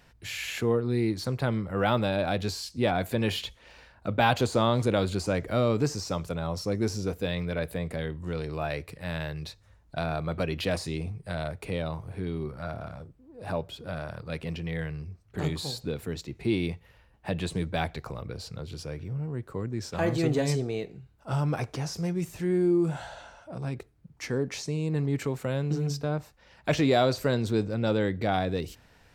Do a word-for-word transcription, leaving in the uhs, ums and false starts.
shortly, sometime around that, I just yeah, I finished a batch of songs that I was just like, "Oh, this is something else. Like, this is a thing that I think I really like." And uh, my buddy Jesse uh, Kale, who uh, helped uh, like engineer and produce oh, cool. the first E P, had just moved back to Columbus, and I was just like, "You want to record these songs?" How did you and Jesse meet? Um, I guess maybe through uh, like church scene and mutual friends mm-hmm. and stuff. Actually, yeah, I was friends with another guy that. He,